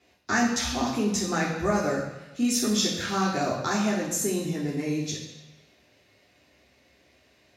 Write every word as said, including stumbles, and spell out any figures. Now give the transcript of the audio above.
I'm talking to my brother. He's from Chicago. I haven't seen him in ages.